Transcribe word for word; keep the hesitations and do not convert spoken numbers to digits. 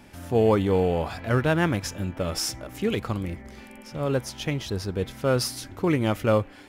for your aerodynamics and thus fuel economy. So let's change this a bit. First, cooling airflow.